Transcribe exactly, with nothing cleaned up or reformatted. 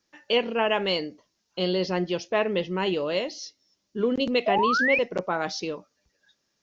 és rarament, en les angiospermes mai ho és, l'únic mecanisme de propagació.